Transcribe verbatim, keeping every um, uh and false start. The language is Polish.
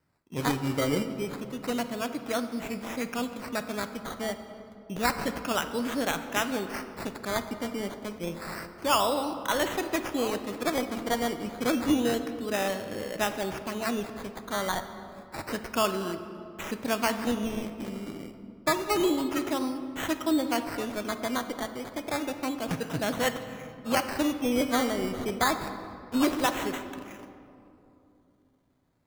Moim zdaniem instytucja matematyki odbył się dzisiaj konkurs matematyczny dla przedszkolaków Żurawka, więc przedszkolaki pewnie już pewnie śpią, ale serdecznie je pozdrawiam, pozdrawiam ich rodziny, które razem z paniami w przedszkole, w przedszkoli przyprowadzili i pozwolili dzieciom przekonywać się, że matematyka to jest naprawdę fantastyczna rzecz i absolutnie nie wolno jej się bać i jest dla wszystkich.